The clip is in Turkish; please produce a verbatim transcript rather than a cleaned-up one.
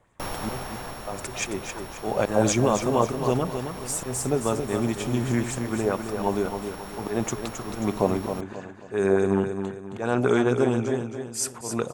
Artık şey, şey o enerjimi atamadığım zaman ister istemez bazen evin içinde yürüyüşünü bile yaptığım oluyor. O benim çok tuttuğum bir konuydu. Ee, genelde öğleden önce sporla